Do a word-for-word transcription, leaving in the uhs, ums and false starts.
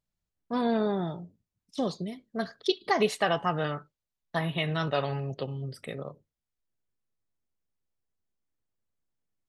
うん。そうですね。なんか切ったりしたら多分大変なんだろうと思うんですけど。